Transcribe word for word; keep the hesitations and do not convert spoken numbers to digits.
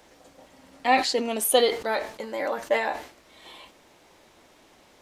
Actually, I'm going to set it right in there like that.